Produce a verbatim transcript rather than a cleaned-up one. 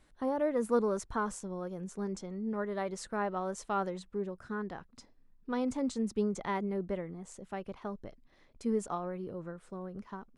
I uttered as little as possible against Linton, nor did I describe all his father's brutal conduct, my intentions being to add no bitterness, if I could help it, to his already overflowing cup.